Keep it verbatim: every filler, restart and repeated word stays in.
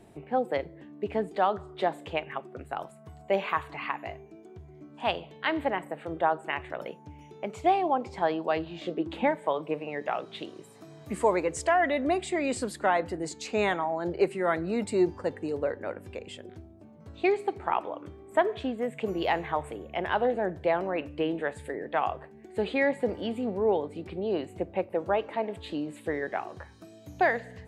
pills in because dogs just can't help themselves. They have to have it. Hey, I'm Vanessa from Dogs Naturally, and today I want to tell you why you should be careful giving your dog cheese. Before we get started, make sure you subscribe to this channel, and if you're on YouTube, click the alert notification. Here's the problem. Some cheeses can be unhealthy and others are downright dangerous for your dog. So here are some easy rules you can use to pick the right kind of cheese for your dog. First,